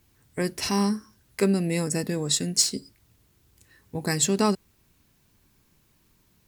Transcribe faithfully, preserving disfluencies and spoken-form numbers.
而他根本没有在对我生气。我感受到的